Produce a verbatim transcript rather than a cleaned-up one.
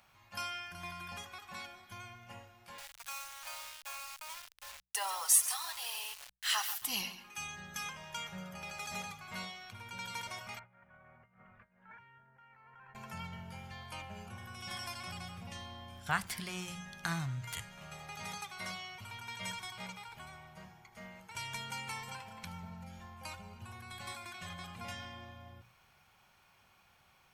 داستان هفته. قتل عمد.